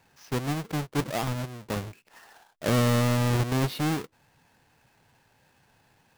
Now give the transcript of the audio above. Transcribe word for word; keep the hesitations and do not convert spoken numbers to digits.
بس ممكن تبقى على موبايل. آه ماشي.